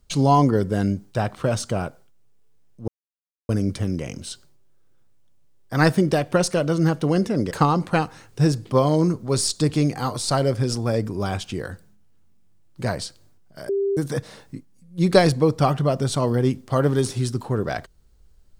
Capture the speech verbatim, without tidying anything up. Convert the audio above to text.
longer than Dak Prescott winning ten games. And I think Dak Prescott doesn't have to win ten games. Compound, his bone was sticking outside of his leg last year. Guys, uh, you guys both talked about this already. Part of it is he's the quarterback.